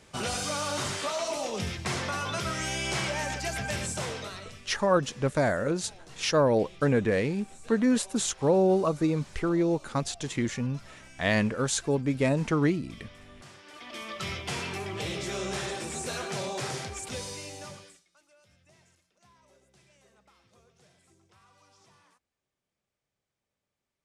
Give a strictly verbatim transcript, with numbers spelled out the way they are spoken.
Charge d'Affaires, Charles Ernadet, produced the scroll of the imperial constitution, and Erskine began to read.